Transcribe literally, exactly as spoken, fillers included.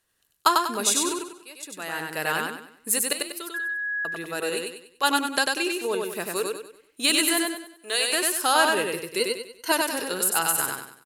اکھ مشہوٗر چھُ بیان کران زِ تٔمۍ ژوٚٹ خبرِ ورٲے پنُن تکلیف وول پھٮ۪پھر ییٚلہِ زن نٲیدس ہار رٔٹِتھ تہِ تھر تھر ٲس آسان۔